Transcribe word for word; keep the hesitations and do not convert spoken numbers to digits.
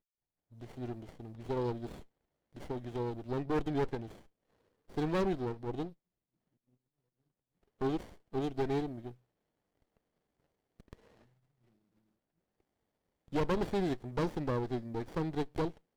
Düşünürüm düşünürüm. Güzel olabilir. Bu çok güzel olabilir. Longboard'um yok henüz. Senin var mıydı longboard'un? Olur. Olur, deneyelim bir gün. Ya bana şey diyecektim. Ben seni davet edeyim belki. Sen direkt gel.